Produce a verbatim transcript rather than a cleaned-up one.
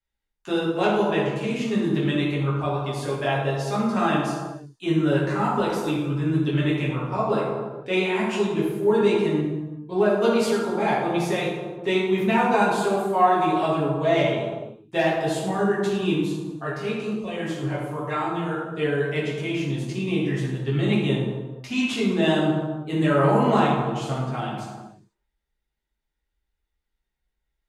The level of education in the Dominican Republic is so bad that sometimes in the complex leagues within the Dominican Republic, they actually, before they can, well, let, let me circle back. Let me say, they, we've now gone so far the other way that the smarter teams are taking players who have forgotten their, their education as teenagers in the Dominican, teaching them in their own language sometimes